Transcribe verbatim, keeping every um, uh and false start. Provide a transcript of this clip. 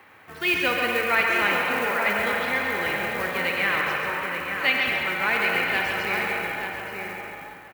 Please open the right side door and look carefully before getting out. Thank you for riding with us too.